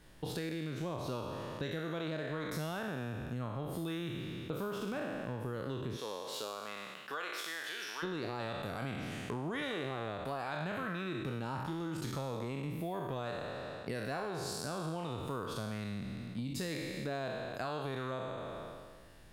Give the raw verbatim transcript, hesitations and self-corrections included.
stadium as well. So I think everybody had a great time, and you know, hopefully the first to minute over at Lucas Oil. So I mean, great experience. It was really high up there. I mean, really high up. Like I've never needed binoculars to call a game before, but yeah, that was that was one of the first. I mean, you take that elevator up